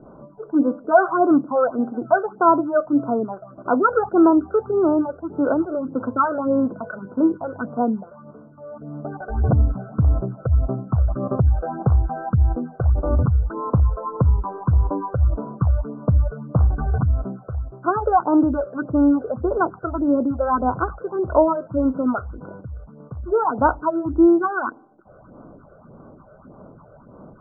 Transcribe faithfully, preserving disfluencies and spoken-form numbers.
You can just go ahead and pour it into the other side of your container. I would recommend putting in a tissue underneath because I made a complete and utter mess. Kinda ended up looking a bit like somebody had either had an accident or a painful massacre. Yeah, that's how you do that.